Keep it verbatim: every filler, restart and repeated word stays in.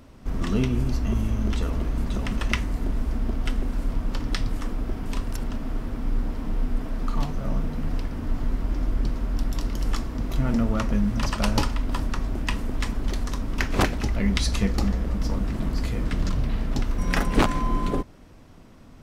Ladies and gentlemen, gentlemen. Call that. I got no weapon, that's bad. I can just kick him. That's all I can do is kick.